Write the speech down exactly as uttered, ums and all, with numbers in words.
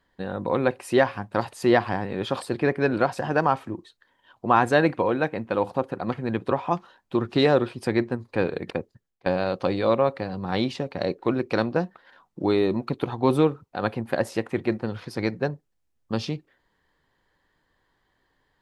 يعني بقول لك سياحة، انت رحت سياحة، يعني الشخص اللي كده كده اللي راح سياحة ده مع فلوس. ومع ذلك بقول لك انت لو اخترت الاماكن اللي بتروحها، تركيا رخيصة جدا، ك... ك... كطيارة، كمعيشة، ككل الكلام ده. وممكن تروح جزر، اماكن في اسيا كتير جدا رخيصة جدا. ماشي.